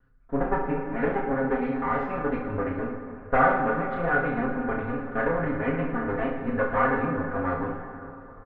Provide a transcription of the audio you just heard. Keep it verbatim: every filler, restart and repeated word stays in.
குடும்பத்தில் இளைய குழந்தையை ஆசீர்வதிக்கும்படியும் தாய் மகிழ்ச்சியாக இருக்கும்படியும் கடவுளை வேண்டிக் கொள்வதே இந்த பாடலின் நோக்கமாகும்.